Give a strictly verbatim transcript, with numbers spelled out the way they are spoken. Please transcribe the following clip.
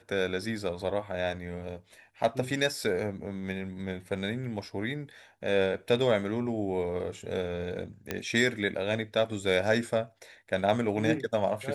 لذيذة بصراحة يعني. حتى في ناس من من الفنانين المشهورين آه، ابتدوا يعملوا له آه، شير للأغاني بتاعته زي هيفا. كان عامل أغنية مم. كده معرفش